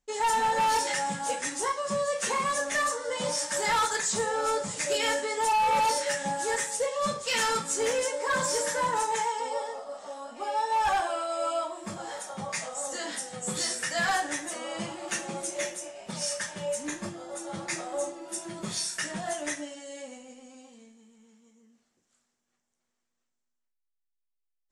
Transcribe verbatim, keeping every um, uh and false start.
If you ever really care about me, tell the truth, give it up. You're still guilty cause you're stuttering. Whoa, St still stuttering. Mm, stuttering.